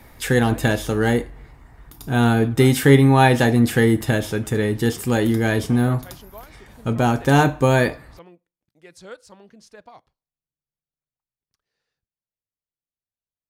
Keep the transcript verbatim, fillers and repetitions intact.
trade on Tesla, right? Uh, day trading wise, I didn't trade Tesla today, just to let you guys know about that. But someone gets hurt, someone can step up.